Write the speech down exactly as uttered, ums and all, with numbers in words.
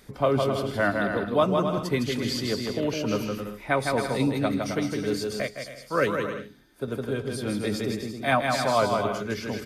proposals apparently, but one would potentially see a portion of household income treated as tax-free for the purpose of investing outside of the traditional